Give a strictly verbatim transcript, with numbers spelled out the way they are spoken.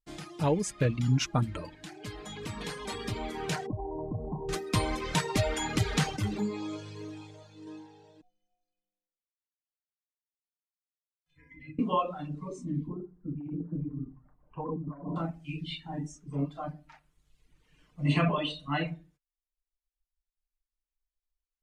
aus Berlin-Spandau. Wir worden, einen kurzen Impuls zu geben für diesen tollen Sonntag, Ewigkeitssonntag. Und ich habe euch drei